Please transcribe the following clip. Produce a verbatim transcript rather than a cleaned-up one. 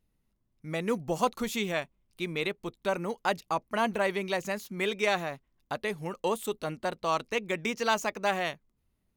ਮੈਨੂੰ ਬਹੁਤ ਖੁਸ਼ੀ ਹੈ ਕਿ ਮੇਰੇ ਪੁੱਤਰ ਨੂੰ ਅੱਜ ਆਪਣਾ ਡਰਾਈਵਿੰਗ ਲਾਇਸੈਂਸ ਮਿਲ ਗਿਆ ਹੈ ਅਤੇ ਹੁਣ ਉਹ ਸੁਤੰਤਰ ਤੌਰ 'ਤੇ ਗੱਡੀ ਚਲਾ ਸਕਦਾ ਹੈ।